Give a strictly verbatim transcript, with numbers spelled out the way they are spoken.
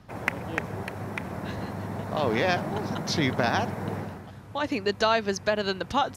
Oh yeah, it wasn't too bad. Well, I think the diver's better than the putt.